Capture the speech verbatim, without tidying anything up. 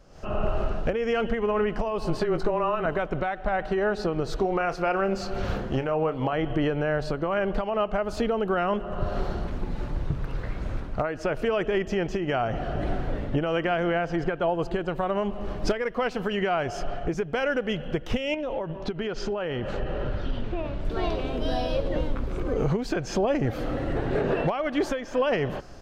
Any of the young people that want to be close and see what's going on? I've got the backpack here, so the school mass veterans, you know what might be in there. So go ahead and come on up, have a seat on the ground. All right, so I feel like the A T and T guy. You know the guy who asked, he's got all those kids in front of him? So I got a question for you guys. Is it better to be the king or to be a slave? Slave. Who said slave? Why would you say slave?